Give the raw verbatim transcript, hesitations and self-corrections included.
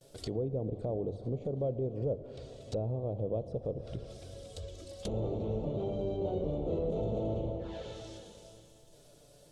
کې وایي د امریکا ولسمشر به ډېر ژر د هغه هېواد سفر وکړي.